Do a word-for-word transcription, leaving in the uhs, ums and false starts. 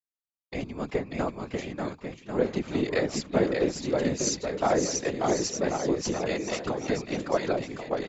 Anyone can help relatively as by as it is eyes and eyes backwards and accounting in quite life.